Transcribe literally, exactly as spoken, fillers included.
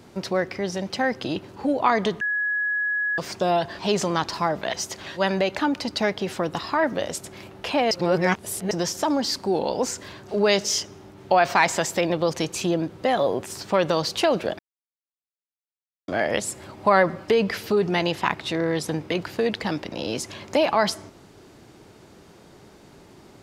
Workers in Turkey who are the of the hazelnut harvest. When they come to Turkey for the harvest, kids go to the summer schools, which O F I Sustainability Team builds for those children, who are big food manufacturers and big food companies. They are